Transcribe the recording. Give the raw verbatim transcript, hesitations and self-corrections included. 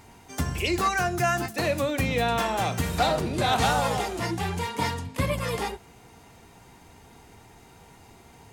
이거란간 때문이야. 한나하